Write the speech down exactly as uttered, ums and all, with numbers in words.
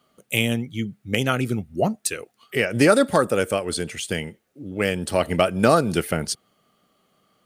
and you may not even want to. Yeah. The other part that I thought was interesting when talking about non-defensive